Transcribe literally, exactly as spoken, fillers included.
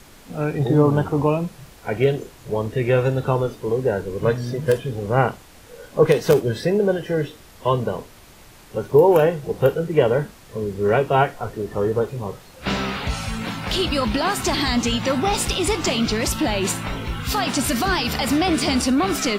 uh, into Ooh. your Necrogolem. Again, one to give in the comments below, guys. I would like mm. to see pictures of that. Okay, so we've seen the miniatures unbuilt. Let's go away, we'll put them together, and we'll be right back after we tell you about some hubs. Keep your blaster handy, the West is a dangerous place. Fight to survive as men turn to monsters